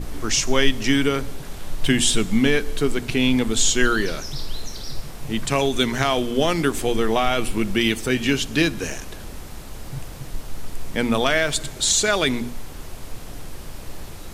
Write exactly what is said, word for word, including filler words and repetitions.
persuade Judah to submit to the king of Assyria. He told them how wonderful their lives would be if they just did that. And the last selling